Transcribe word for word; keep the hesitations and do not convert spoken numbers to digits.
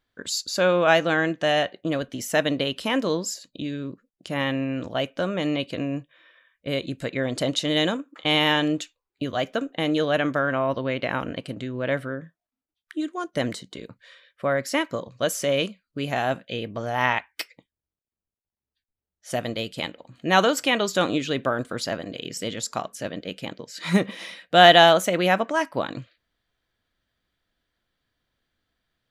So I learned that, you know, with these seven day candles, you can light them and they can, it, you put your intention in them and you light them and you let them burn all the way down. They can do whatever you'd want them to do. For example, let's say we have a black seven day candle. Now, those candles don't usually burn for seven days. They just call it seven day candles. But uh, let's say we have a black one.